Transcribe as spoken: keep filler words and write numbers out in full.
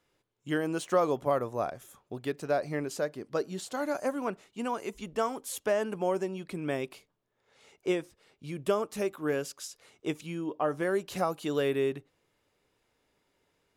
You're in the struggle part of life. We'll get to that here in a second. But you start out, everyone, you know, if you don't spend more than you can make, if you don't take risks, if you are very calculated,